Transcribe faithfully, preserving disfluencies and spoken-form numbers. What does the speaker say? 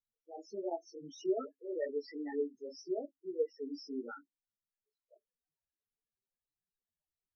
La seva funció era de senyalització i defensiva.